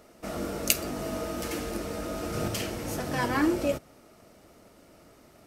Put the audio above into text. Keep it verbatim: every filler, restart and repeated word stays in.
Sekarang kita